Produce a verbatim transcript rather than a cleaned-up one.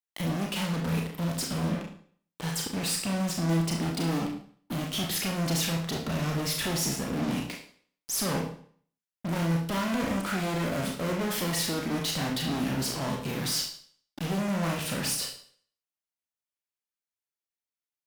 and recalibrate on its own. That's what your skin is meant to be doing, and it keeps getting disrupted by all these choices that we make. So, when the founder and creator of Herbal Face Food reached out to me, I was all ears. I didn't know why at first.